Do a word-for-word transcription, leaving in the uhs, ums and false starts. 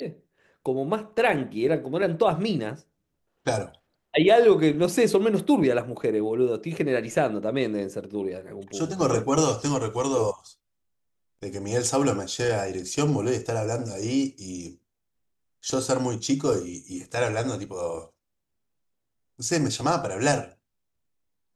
como más tranqui, eran, como eran todas minas. Claro. Hay algo que, no sé, son menos turbias las mujeres, boludo. Estoy generalizando también, deben ser turbias en algún Yo punto. tengo recuerdos, tengo recuerdos de que Miguel Saulo me lleve a dirección, boludo, y estar hablando ahí y yo ser muy chico y, y estar hablando tipo, no sé, me llamaba para hablar.